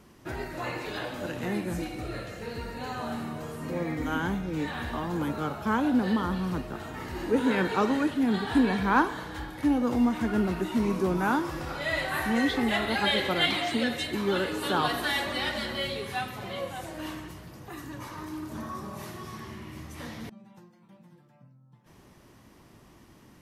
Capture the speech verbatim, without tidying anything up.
والله oh my god قالنا معها هذا وحين أضو وحين بحنها كان هذا أمها حقنا بحني دونا مش إنه راح تقرأ choose yourself